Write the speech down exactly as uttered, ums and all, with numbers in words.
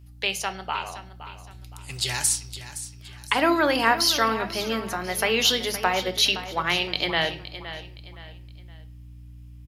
based on the bottle. And Jess? I don't really have don't strong really have opinions strong on this. I usually just buy the cheap wine in a in a